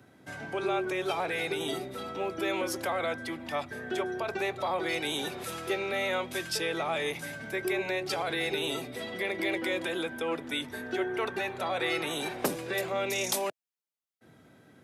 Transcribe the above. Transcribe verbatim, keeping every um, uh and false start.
बुलां ते लारे नी मुँह ते मस्कारा झूठा जो पर्दे पावे नी किन्ने आ पिछे लाए ते किन्ने चारे नी गिन गिन के दिल तोड़ती जो टुटदे तारे नी रेहानी हो